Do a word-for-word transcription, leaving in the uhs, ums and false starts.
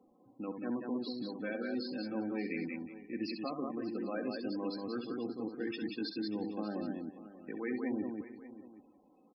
No chemicals, no batteries, and no weighting. It is probably the lightest and most versatile filtration system you'll find. It weighs only